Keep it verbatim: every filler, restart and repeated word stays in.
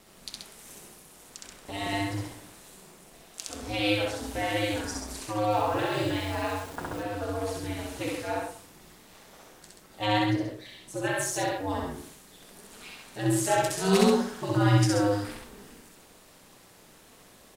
And from here to the belly, nice and strong, whatever you may have, whatever the horse may have picked up. And so that's step one. Then step two, we're going to